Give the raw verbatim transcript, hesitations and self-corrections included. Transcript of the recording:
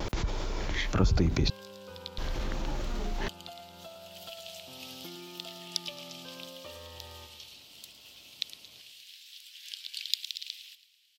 Простые песни.